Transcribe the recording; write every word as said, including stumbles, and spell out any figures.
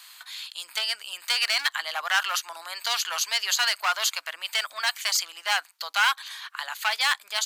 integren al elaborar los monumentos los medios adecuados que permiten una accesibilidad total a la falla y a